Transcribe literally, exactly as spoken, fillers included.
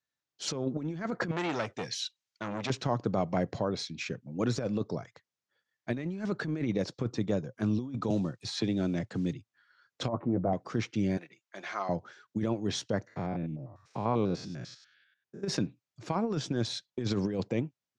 So when you have a committee like this, and we just talked about bipartisanship, and what does that look like? And then you have a committee that's put together, and Louis Gohmert is sitting on that committee talking about Christianity and how we don't respect God anymore. Fatherlessness. Listen, fatherlessness is a real thing.